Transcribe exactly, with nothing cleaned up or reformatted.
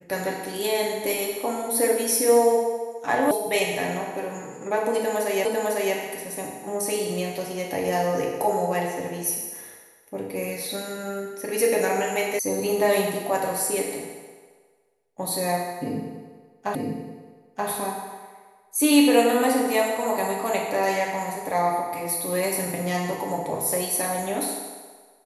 tanto al cliente como un servicio, algo venta, ¿no? Pero va un poquito más allá, un poquito más allá porque se hace un seguimiento así detallado de cómo va el servicio, porque es un servicio que normalmente se brinda veinticuatro siete, o sea, ajá. Sí, pero no me sentía como que muy conectada ya con ese trabajo que estuve desempeñando como por seis años.